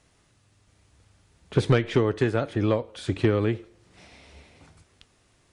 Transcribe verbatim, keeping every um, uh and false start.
Just make sure it is actually locked securely.